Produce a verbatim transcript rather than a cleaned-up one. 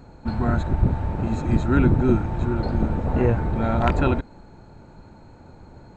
Nebraska. He's he's really good. He's really good. Yeah. And I, I tell a